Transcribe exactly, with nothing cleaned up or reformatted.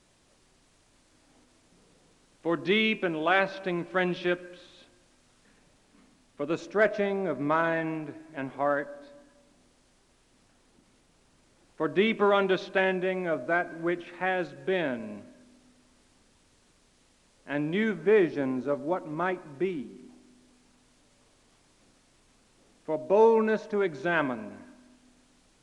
for deep and lasting friendships, for the stretching of mind and heart, for deeper understanding of that which has been, and new visions of what might be, for boldness to examine